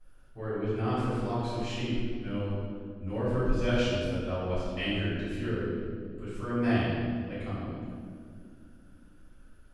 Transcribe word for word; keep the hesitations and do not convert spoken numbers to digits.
For it was not for flocks of sheep, no, nor for possessions that thou wast angered to fury, but for a man thy countryman.